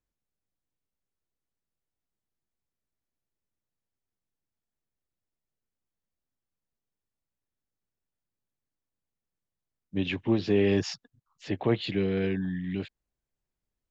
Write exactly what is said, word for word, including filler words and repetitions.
Mais du coup, c'est c'est quoi qui le, le...